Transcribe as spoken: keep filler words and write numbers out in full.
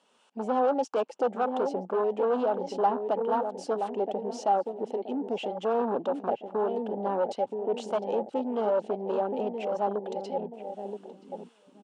The Mister Dexter dropped his embroidery on his lap and laughed softly to himself with an impish enjoyment of my poor little narrative, which set every nerve in me on edge as I looked at him.